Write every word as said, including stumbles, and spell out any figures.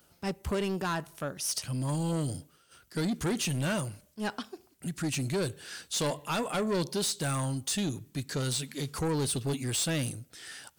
By putting God first. Come on. Girl, you're preaching now. Yeah. You're preaching good. So I, I wrote this down too because it, it correlates with what you're saying.